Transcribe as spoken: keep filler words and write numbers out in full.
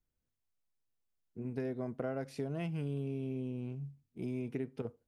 de comprar acciones y, y cripto.